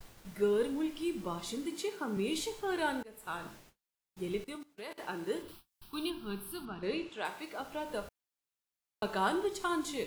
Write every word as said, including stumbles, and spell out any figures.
غٲر مُلکی باشنٛدٕ چھِ ہمیشہِ حٲران گژھان ییٚلہِ تِم پرٛٮ۪تھ اندٕ کُنہِ حٲدثہٕ ورٲے ٹریفک افراتفری پکان وٕچھان چھِ۔